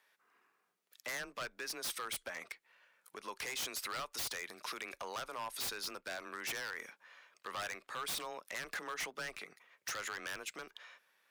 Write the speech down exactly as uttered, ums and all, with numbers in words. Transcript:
And by Business First Bank, with locations throughout the state, including eleven offices in the Baton Rouge area, providing personal and commercial banking, treasury management,